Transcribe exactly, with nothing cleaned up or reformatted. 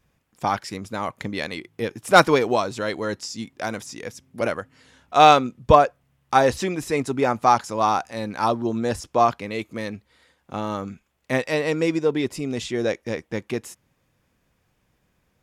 Fox games now can be any. It's not the way it was, right? Where it's N F C, it's whatever. Um, but I assume the Saints will be on Fox a lot, and I will miss Buck and Aikman. Um, and, and, and maybe there'll be a team this year that, that, that gets